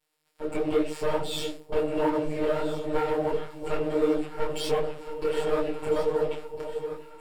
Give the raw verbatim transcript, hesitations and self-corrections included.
Gymdeithas yn noddiad mawr, cynnydd amser, dechrau cyfarfod.